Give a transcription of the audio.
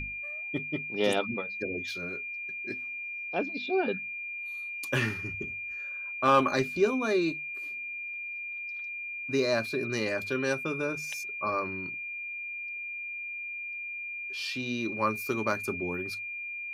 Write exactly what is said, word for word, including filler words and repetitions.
Yeah, of course. Like shit. As he should. um, I feel like the after in the aftermath of this, um, she wants to go back to boarding school.